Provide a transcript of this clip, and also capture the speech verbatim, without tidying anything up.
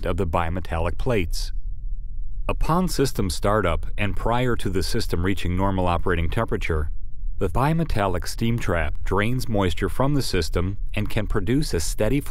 of the bimetallic plates. Upon system startup and prior to the system reaching normal operating temperature, the bimetallic steam trap drains moisture from the system and can produce a steady